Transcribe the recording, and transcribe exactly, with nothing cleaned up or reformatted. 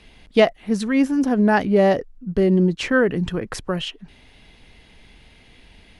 yet his reasons have not yet been matured into expression.